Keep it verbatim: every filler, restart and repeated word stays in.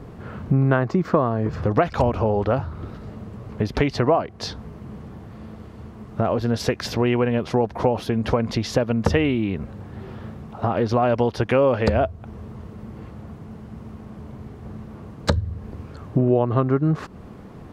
ninety-five. The record holder is Peter Wright. That was in a six three win against Rob Cross in twenty seventeen. That is liable to go here. one hundred and